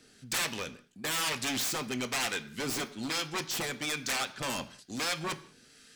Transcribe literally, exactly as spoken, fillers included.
Dublin, now do something about it. Visit live with champion dot com. Live with